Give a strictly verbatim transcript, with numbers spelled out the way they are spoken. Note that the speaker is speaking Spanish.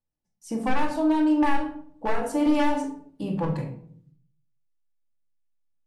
Si fueras un animal, ¿cuál serías y por qué?